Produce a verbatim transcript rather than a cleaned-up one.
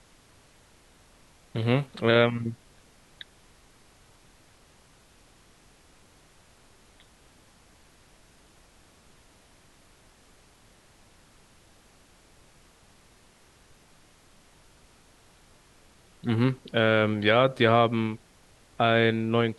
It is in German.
Mhm. Ähm, mhm. Ähm, ja, die haben einen neuen